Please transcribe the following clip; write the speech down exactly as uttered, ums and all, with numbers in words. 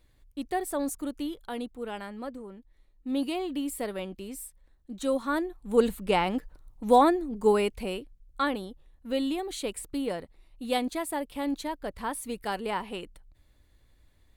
इतर संस्कृती आणि पुराणांमधून Miguel D Cervantes, Johan वुल्फगँग von Goethe आणि विल्यम शेक्सपियर यांच्यासारख्यांच्या कथा स्वीकारल्या आहेत.